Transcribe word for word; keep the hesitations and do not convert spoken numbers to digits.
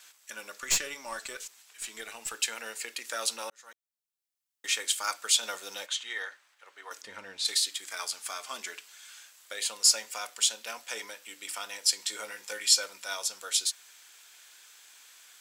In an appreciating market, if you can get a home for two hundred fifty thousand dollars right now, it appreciates five percent over the next year, it'll be worth two hundred sixty-two thousand five hundred dollars. Based on the same five percent down payment, you'd be financing two hundred thirty-seven thousand dollars versus